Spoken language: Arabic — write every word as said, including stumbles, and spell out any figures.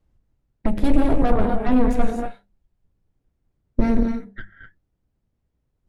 أكيد لا طبعا، أيوة صح. مم.